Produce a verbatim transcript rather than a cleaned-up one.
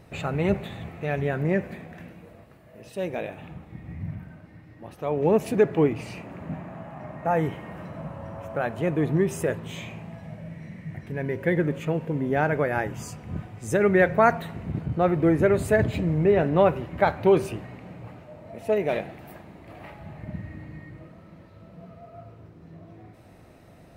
Fechamento, tem alinhamento. É isso aí, galera. Vou mostrar o antes e depois. Tá aí. Estradinha dois mil e sete. Aqui na Mecânica do Tião, Tumbiara, Goiás. zero seis quatro, nove dois zero sete, seis nove um quatro. É isso aí, galera.